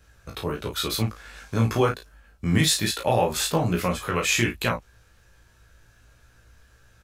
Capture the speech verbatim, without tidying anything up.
torget också, som liksom på ett mystiskt avstånd ifrån själva kyrkan.